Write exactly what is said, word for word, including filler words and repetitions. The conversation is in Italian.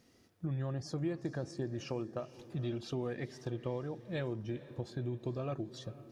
L'Unione Sovietica si è disciolta ed il suo ex territorio è oggi posseduto dalla Russia.